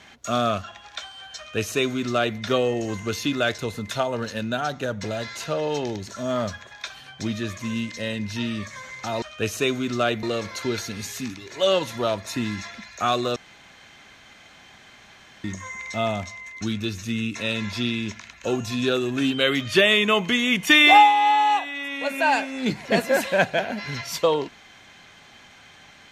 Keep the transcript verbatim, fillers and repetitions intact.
Uh, they say we like goals, but she lactose intolerant, and now I got black toes. Uh, we just D and G. I, they say we like love Twist, and she loves Ralph T. I love. Uh, we just D and G. O G of the League, Mary Jane on B E T. Oh! What's up? That's what's up. So.